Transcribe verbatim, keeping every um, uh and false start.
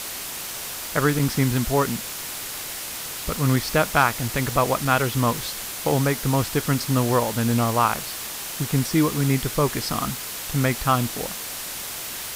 Everything seems important. But when we step back and think about what matters most, what will make the most difference in the world and in our lives, we can see what we need to focus on, to make time for.